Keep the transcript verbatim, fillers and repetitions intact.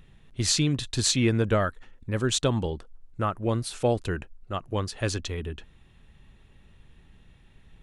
He seemed to see in the dark, never stumbled, not once faltered, not once hesitated.